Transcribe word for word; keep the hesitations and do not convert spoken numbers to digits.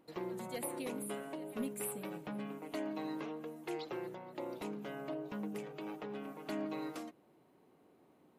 D J Skills Mixing.